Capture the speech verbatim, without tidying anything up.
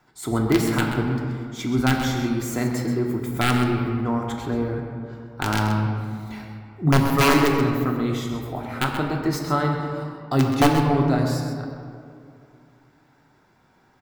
So when this happened, she was actually sent to live with family in North Clare. Um, we have very little information of what happened at this time. I do know that